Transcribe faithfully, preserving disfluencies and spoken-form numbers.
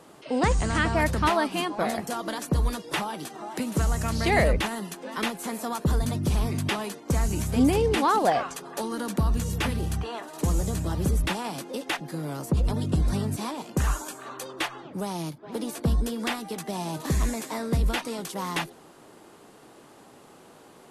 Let's pack our Kala hamper. Shirt. Name wallet. All of the Barbies is pretty. All of the Barbies is bad. It girls, and we ain't playing tag. Rad, but he spank me when I get bad. I'm in L A, Rodeo Drive.